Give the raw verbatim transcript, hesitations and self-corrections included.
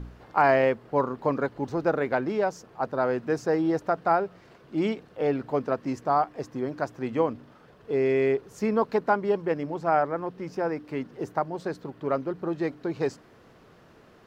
eh, por, con recursos de regalías a través de C I estatal y el contratista Steven Castrillón. Eh, sino que también venimos a dar la noticia de que estamos estructurando el proyecto y